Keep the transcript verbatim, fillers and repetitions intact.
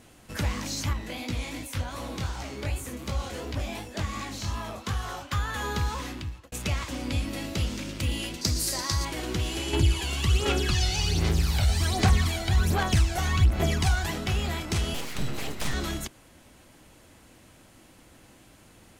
Crash happening in slow-mo, racing for the whiplash. Oh, oh, oh, it's gotten in the deep, deep inside of me. Nobody knows what I like, they wanna be like me. Think I'm on